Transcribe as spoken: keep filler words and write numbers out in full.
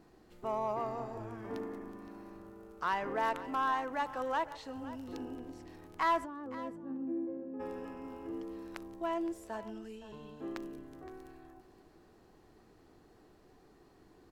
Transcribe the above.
For I rack my recollections as I listened, when suddenly